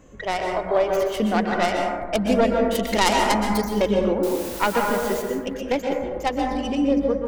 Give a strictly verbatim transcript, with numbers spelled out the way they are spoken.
cry or boys should not cry. Everyone should cry and just let it go out of your system, express it. So I was reading this book